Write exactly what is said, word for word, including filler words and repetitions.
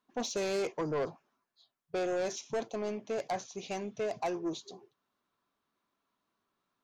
Posee olor, pero es fuertemente astringente al gusto.